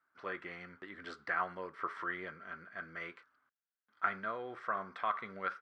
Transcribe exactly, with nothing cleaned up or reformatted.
play game that you can just download for free and, and, and make. I know from talking with